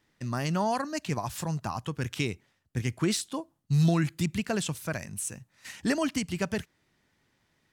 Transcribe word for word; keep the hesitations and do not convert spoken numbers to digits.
ma enorme che va affrontato. Perché? Perché questo moltiplica le sofferenze. Le moltiplica perché